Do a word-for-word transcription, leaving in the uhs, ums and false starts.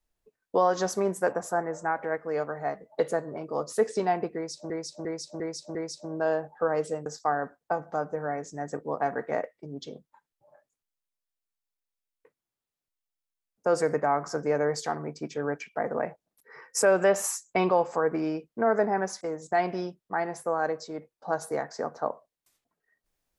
Well, it just means that the sun is not directly overhead. It's at an angle of sixty-nine degrees from degrees from degrees from degrees from degrees from the horizon, as far above the horizon as it will ever get in Eugene. Those are the dogs of the other astronomy teacher, Richard, by the way. So this angle for the northern hemisphere is ninety minus the latitude plus the axial tilt.